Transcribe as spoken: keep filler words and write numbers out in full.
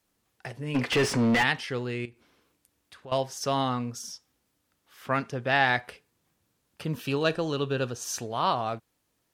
I think just naturally, twelve songs, front to back, can feel like a little bit of a slog.